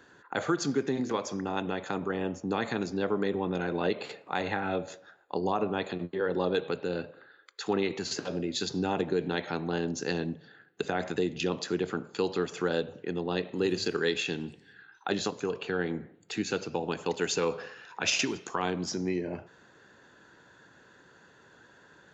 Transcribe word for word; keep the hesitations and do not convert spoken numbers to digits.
I've heard some good things about some non-Nikon brands. Nikon has never made one that I like. I have a lot of Nikon gear. I love it, but the twenty-eight to seventy is just not a good Nikon lens. And the fact that they jumped to a different filter thread in the light, latest iteration, I just don't feel like carrying two sets of all my filters. So I shoot with primes in the uh,